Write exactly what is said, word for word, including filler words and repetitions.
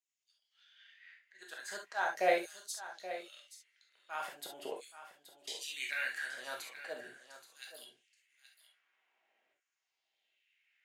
这个转车大概大概八分钟左右，八分钟左右。经理当然可能要走得更，要走得更。